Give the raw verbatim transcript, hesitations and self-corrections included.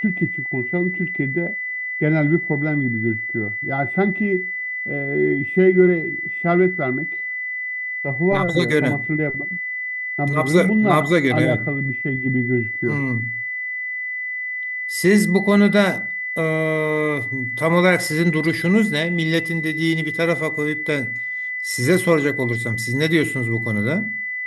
Türkiye için konuşalım. Türkiye'de genel bir problem gibi gözüküyor. Yani sanki e, şeye göre şerbet vermek lafı var Nabza ya, tam göre. hatırlayamadım. Nabza göre Nabza, bununla nabza göre, evet. alakalı bir şey gibi gözüküyor. Hmm. Siz bu konuda e, tam olarak sizin duruşunuz ne? Milletin dediğini bir tarafa koyup da size soracak olursam siz ne diyorsunuz bu konuda?